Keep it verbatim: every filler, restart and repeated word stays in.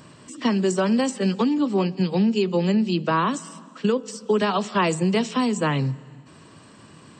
Es kann besonders in ungewohnten Umgebungen wie Bars, Clubs oder auf Reisen der Fall sein.